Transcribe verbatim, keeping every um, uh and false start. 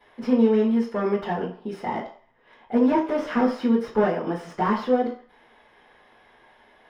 Continuing his former tone, he said, "And yet this house you would spoil, Missus Dashwood."